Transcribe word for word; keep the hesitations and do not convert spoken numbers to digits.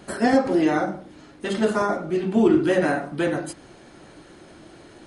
אחרי הבריאה יש לך בלבול בין, בין